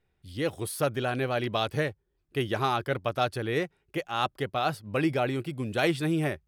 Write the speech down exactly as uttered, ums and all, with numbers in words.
یہ غصہ دلانے والی بات ہے کہ یہاں آ کر پتہ چلے کہ آپ کے پاس بڑی گاڑیوں کی گنجائش نہیں ہے۔